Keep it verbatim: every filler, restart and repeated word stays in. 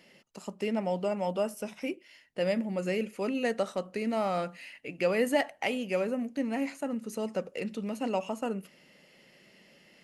تخطينا موضوع الموضوع الصحي، تمام، هما زي الفل. تخطينا الجوازة، أي جوازة ممكن إنها يحصل انفصال. طب انتوا مثلا لو حصل